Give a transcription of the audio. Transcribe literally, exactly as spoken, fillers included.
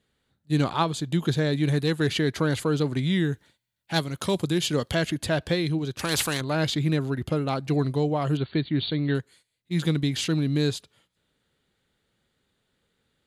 You know, obviously Duke has had, you know, had their fair share of transfers over the year, having a couple this year. Patrick Tape, who was a transfer in last year, he never really played it out. Jordan Goldwire, who's a fifth-year senior, he's going to be extremely missed.